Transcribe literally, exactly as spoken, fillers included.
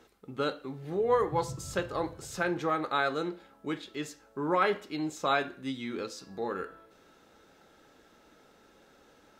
The war was set on San Juan Island, which is right inside the U S border.